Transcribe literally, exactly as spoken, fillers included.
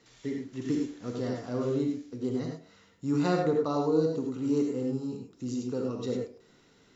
repeat, okay, I will read again. Eh? You have the power to create any physical object.